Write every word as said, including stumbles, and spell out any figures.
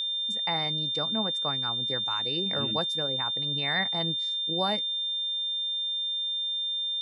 and you don't know what's going on with your body or mm-hmm. what's really happening here and what